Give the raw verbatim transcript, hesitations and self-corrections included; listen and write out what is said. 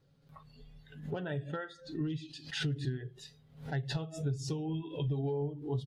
When I first reached through to it, I thought the soul of the world was